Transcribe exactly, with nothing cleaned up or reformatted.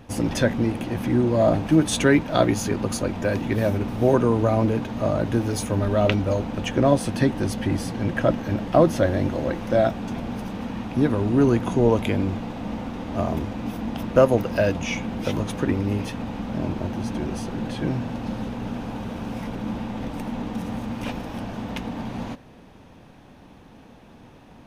Some technique. If you uh, do it straight, obviously it looks like that. You can have a border around it. Uh, I did this for my robin belt, but you can also take this piece and cut an outside angle like that. You have a really cool looking um, beveled edge that looks pretty neat. And I'll just do this there too.